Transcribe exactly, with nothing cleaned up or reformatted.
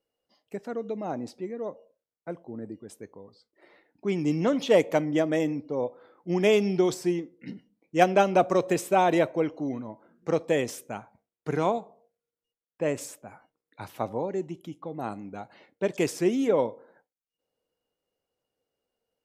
che farò domani, spiegherò alcune di queste cose. Quindi non c'è cambiamento unendosi e andando a protestare a qualcuno. Protesta, protesta a favore di chi comanda. Perché se io